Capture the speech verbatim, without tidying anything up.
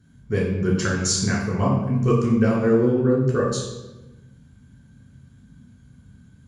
Then the terns snap them up and put them down their little red throats.